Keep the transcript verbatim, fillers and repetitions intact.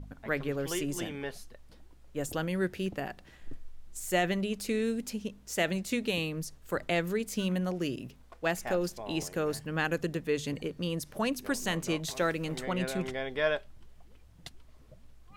regular season. I completely missed it. Yes, let me repeat that. seventy-two, te- seventy-two games for every team in the league. West Cat's Coast, falling, East Coast, man. No matter the division. It means points no, percentage no, no. starting in I'm twenty-two. I'm going to get it.